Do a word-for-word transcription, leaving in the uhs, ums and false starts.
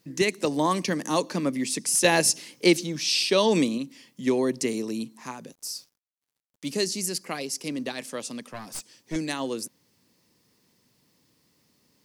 predict the long-term outcome of your success if you show me your daily habits. Because Jesus Christ came and died for us on the cross, who now lives